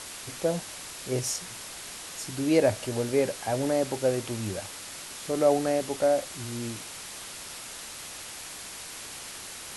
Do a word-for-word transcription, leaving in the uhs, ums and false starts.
Esta es, si tuvieras que volver a una época de tu vida, solo a una época y